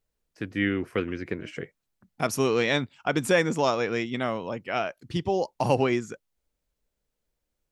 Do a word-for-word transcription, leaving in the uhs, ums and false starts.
to do for the music industry. Absolutely. And I've been saying this a lot lately, you know, like uh, people always